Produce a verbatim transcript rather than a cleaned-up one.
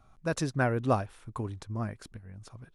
That is married life, according to my experience of it.